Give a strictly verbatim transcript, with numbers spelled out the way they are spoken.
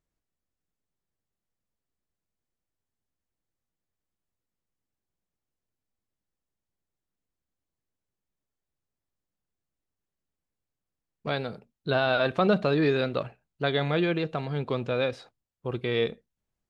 Bueno, la- el fandom está dividido en dos. La gran mayoría estamos en contra de eso, porque